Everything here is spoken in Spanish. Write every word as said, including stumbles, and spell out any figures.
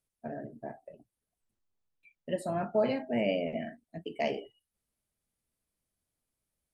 para orientártelo. Pero son apoyos pues, anticaídas.